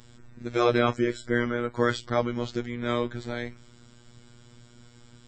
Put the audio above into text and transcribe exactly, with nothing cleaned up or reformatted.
The Philadelphia Experiment, of course, probably most of you know, because I